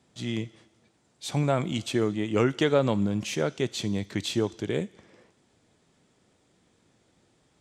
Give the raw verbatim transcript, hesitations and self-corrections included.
성남 이 지역에 열 개가 넘는 취약계층의 그 지역들의